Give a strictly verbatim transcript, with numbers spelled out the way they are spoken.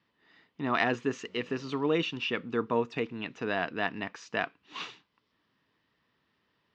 You know, as this, if this is a relationship, they're both taking it to that, that next step.